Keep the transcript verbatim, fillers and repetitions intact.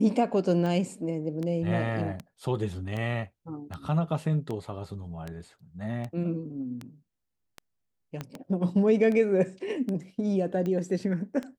見たことないですね。でもね、今、今、ねえ、そうですね。うん、なかなか銭湯を探すのもあれですよね。うん、いや、思いがけずいい当たりをしてしまった。